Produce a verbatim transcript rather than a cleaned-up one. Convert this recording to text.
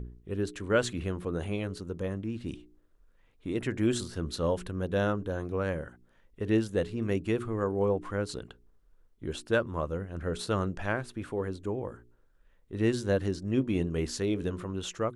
It is to rescue him from the hands of the banditti. He introduces himself to Madame Danglars. It is that he may give her a royal present. Your stepmother and her son pass before his door. It is that his Nubian may save them from destruction.